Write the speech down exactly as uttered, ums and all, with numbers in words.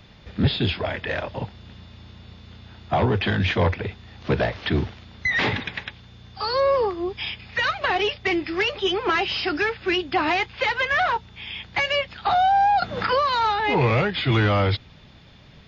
Missus Rydell. I'll return shortly with Act Two. Oh, somebody's been drinking my sugar-free Diet seven up, and it's all gone. Oh, actually, I...